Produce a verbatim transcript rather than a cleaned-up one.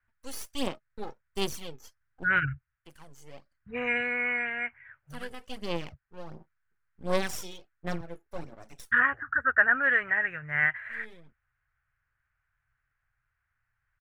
プして、もう電子レンジって感じで。へー。それだけでもう、もやしナムルっぽいのができた。ああ、そっかそっか、ナムルになるよね。うん。